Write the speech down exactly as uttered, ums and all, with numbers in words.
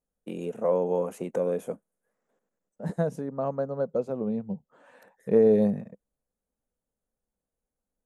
y robos y todo eso. Sí, más o menos me pasa lo mismo. Eh,